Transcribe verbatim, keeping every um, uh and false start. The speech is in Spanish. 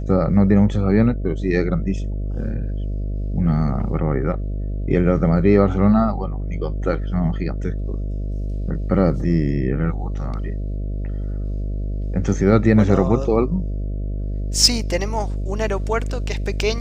O sea, no tiene muchos aviones, pero sí es grandísimo. Es una barbaridad. Y el de Madrid y Barcelona, bueno, ni contar, que son gigantescos. El Prat y el aeropuerto de Madrid. ¿En tu ciudad tienes bueno, aeropuerto o algo? Sí, tenemos un aeropuerto que es pequeño.